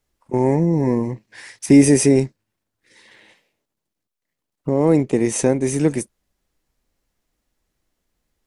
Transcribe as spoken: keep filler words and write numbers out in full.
Oh, sí, sí, sí. Oh, interesante. Sí es lo que...